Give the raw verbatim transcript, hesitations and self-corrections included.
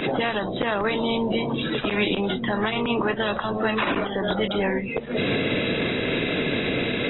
byarabyawe n'indi ibi in determining whether a company is subsidiary.